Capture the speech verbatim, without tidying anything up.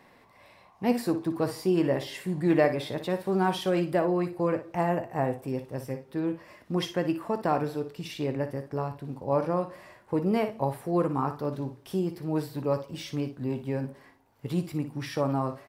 Megszoktuk a széles, függőleges ecsetvonásait, de olykor el-eltért ezektől, most pedig határozott kísérletet látunk arra, hogy ne a formát adó két mozdulat ismétlődjön ritmikusan a